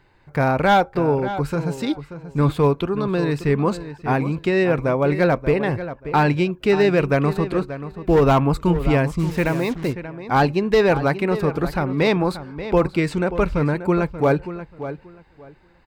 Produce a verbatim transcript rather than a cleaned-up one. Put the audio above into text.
cada rato o cosas así. Nosotros nos merecemos a alguien que de verdad valga la pena, alguien que de verdad nosotros podamos confiar sinceramente, alguien de verdad que nosotros amemos porque es una persona con la cual